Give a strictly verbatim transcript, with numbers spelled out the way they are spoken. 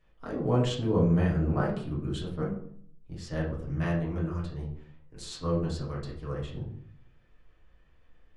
I once knew a man like you, Lucifer, he said with a maddening monotony and slowness of articulation.